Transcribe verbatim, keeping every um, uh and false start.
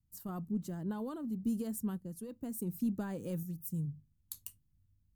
for Abuja na one of the biggest market wey person fit buy everything.